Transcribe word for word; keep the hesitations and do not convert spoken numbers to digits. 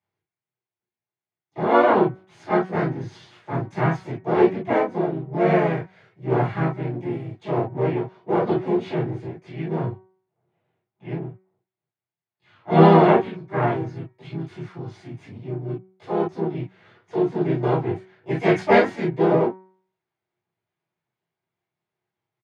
Oh, Scotland is fantastic, but it depends on where you're having the job. Where you, what location is it? Do you know? Do you know? Oh, Edinburgh is a beautiful city. You would totally, totally love it. It's expensive though.